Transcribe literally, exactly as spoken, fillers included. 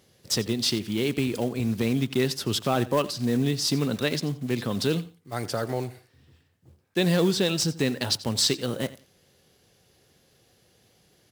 Tendentschef i A B og en vanlig gæst hos Kvart i Bold, nemlig Simon Andresen. Velkommen til. Mange tak, Morten. Den her udsendelse, den er sponsoreret af